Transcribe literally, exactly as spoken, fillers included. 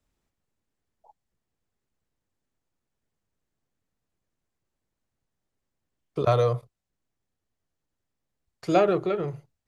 Claro, claro, claro.